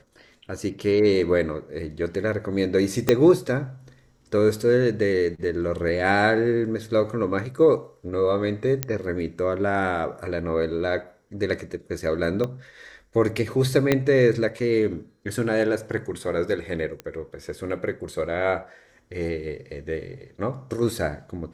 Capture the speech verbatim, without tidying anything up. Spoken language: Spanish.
Así que, bueno, eh, yo te la recomiendo. Y si te gusta todo esto de, de- de lo real mezclado con lo mágico, nuevamente te remito a la, a la novela de la que te empecé hablando, porque justamente es la que es una de las precursoras del género, pero pues es una precursora eh, eh, de, ¿no? Rusa, como